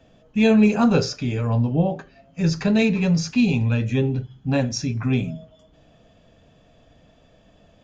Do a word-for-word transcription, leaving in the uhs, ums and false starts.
The only other skier on the walk is Canadian skiing legend Nancy Greene.